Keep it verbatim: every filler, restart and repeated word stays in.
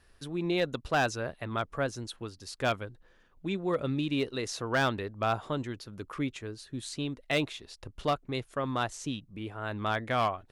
As we neared the plaza and my presence was discovered, we were immediately surrounded by hundreds of the creatures who seemed anxious to pluck me from my seat behind my guard.